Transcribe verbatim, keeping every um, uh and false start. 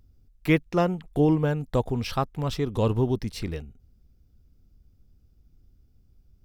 Caitlin Coleman তখন সাত মাসের গর্ভবতী ছিলেন।